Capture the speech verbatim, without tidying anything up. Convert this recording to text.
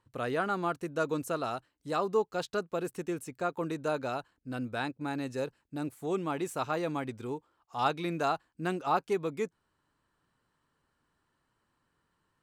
ಪ್ರಯಾಣ ಮಾಡ್ತಿದ್ದಾಗೊಂದ್ಸಲ ಯಾವ್ದೋ ಕಷ್ಟದ್ ಪರಿಸ್ಥಿತಿಲ್ ಸಿಕ್ಕಾಕೊಂಡಿದ್ದಾಗ ನನ್ ಬ್ಯಾಂಕ್ ಮ್ಯಾನೇಜರ್ ನಂಗ್ ಫೋನ್ ಮಾಡಿ ಸಹಾಯ ಮಾಡಿದ್ರು, ಆಗ್ಲಿಂದ ನಂಗ್ ಆಕೆ ಬಗ್ಗೆ